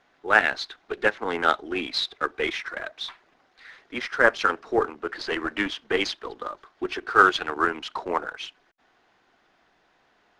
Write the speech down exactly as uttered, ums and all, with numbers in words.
Last, but definitely not least, are base traps. These traps are important because they reduce base buildup, which occurs in a room's corners.